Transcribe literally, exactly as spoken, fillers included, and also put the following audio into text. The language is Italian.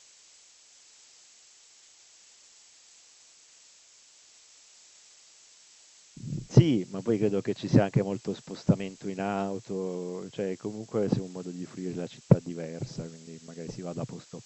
Sì, ma poi credo che ci sia anche molto spostamento in auto, cioè comunque sia un modo di fruire la città diversa, quindi magari si va da posto a